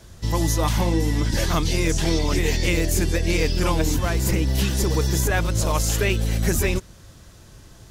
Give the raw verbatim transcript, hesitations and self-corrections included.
Rosa home, I'm airborne, air to the air throne. Take heed to what this avatar state, cause ain't